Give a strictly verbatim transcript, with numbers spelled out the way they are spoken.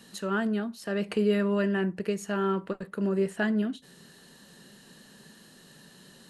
ocho años. Sabes que llevo en la empresa pues como diez años.